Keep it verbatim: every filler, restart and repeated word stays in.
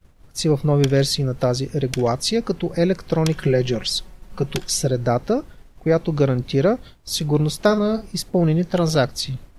си в нови версии на тази регулация, като Electronic Ledgers, като средата, която гарантира сигурността на изпълнени транзакции.